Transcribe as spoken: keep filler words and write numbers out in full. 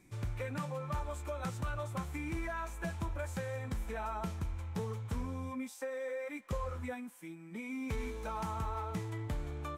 Que no volvamos con las manos vacías de tu presencia, por tu misericordia infinita.